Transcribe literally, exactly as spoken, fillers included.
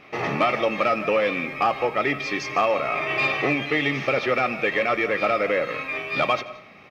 Marlon Brando en Apocalipsis ahora. Un film impresionante que nadie dejará de ver. La más